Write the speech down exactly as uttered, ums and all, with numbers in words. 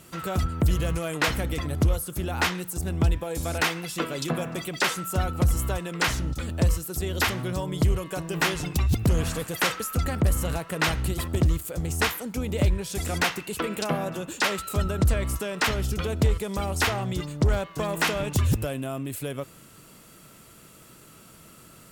Wieder nur ein Wacker-Gegner, du hast so viele Anglizismen, Moneyboy war dein Englischlehrer. You got big ambition, sag, was ist deine Mission? Es ist, als wäre es dunkel, homie, you don't got the vision. Durchschnittlich bist du kein besserer Kanake. Ich beliefe mich selbst und du in die englische Grammatik. Ich bin gerade echt von deinem Text enttäuscht. Du dagegen machst Army, Rap auf Deutsch, dein Army-Flavor.